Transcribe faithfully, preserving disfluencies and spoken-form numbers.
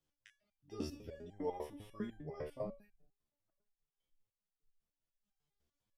Does the venue offer free Wi-Fi?